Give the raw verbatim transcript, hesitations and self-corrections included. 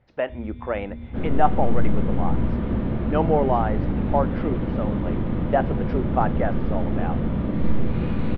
spent in Ukraine. Enough already with the lies. No more lies, hard truths only. That's what the Truth Podcast is all about.